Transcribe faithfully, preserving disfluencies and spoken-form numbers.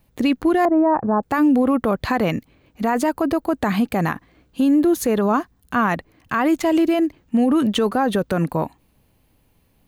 ᱛᱨᱤᱯᱩᱨᱟ ᱨᱮᱭᱟᱜ ᱨᱟᱛᱟᱝ ᱵᱩᱨᱩ ᱴᱚᱴᱷᱟ ᱨᱮᱱ ᱨᱟᱡᱟ ᱠᱚᱫᱚ ᱠᱚ ᱛᱟᱦᱮᱸ ᱠᱟᱱᱟ ᱦᱤᱱᱫᱩ ᱥᱮᱨᱣᱟ ᱟᱨ ᱟᱹᱨᱤᱪᱟᱹᱞᱤ ᱨᱮᱱ ᱢᱩᱲᱩᱫ ᱡᱚᱜᱟᱣ ᱡᱚᱛᱚᱱ ᱠᱚ ᱾